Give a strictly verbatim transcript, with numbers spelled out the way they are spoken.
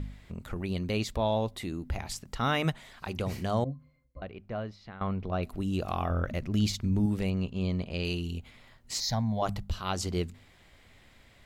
Korean baseball to pass the time. I don't know, but it does sound like we are at least moving in a somewhat positive